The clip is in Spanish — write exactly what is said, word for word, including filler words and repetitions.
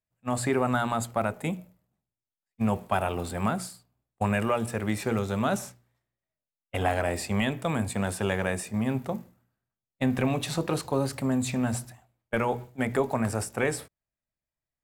no sirva nada más para ti, sino para los demás, ponerlo al servicio de los demás. El agradecimiento, mencionaste el agradecimiento, entre muchas otras cosas que mencionaste, pero me quedo con esas tres.